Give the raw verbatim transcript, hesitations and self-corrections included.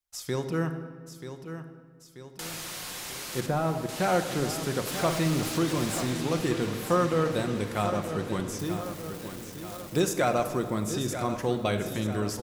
filter, filter, filter. It has the characteristic of cutting the frequencies located further than the cutoff frequency. This cutoff frequency is controlled by the fingers